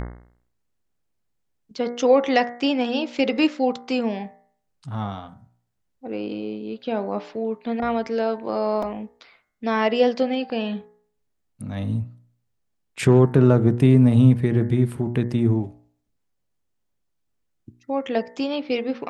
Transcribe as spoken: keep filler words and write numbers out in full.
जो चोट लगती नहीं फिर भी फूटती हूँ। हाँ। अरे ये क्या हुआ, फूटना मतलब अ, नारियल तो नहीं कहीं। नहीं, चोट लगती नहीं फिर भी फूटती हूँ। चोट लगती नहीं फिर भी फू...